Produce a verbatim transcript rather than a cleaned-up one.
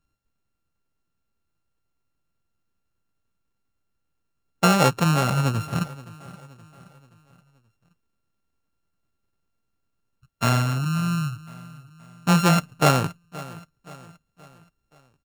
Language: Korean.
어, 어떤 거 해보겠어요? 아, 사실, 네.